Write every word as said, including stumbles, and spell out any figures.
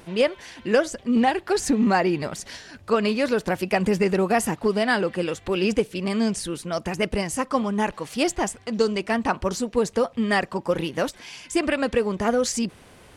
También los narcos submarinos. Con ellos los traficantes de drogas acuden a lo que los polis definen en sus notas de prensa como narcofiestas, donde cantan, por supuesto, narcocorridos. Siempre me he preguntado si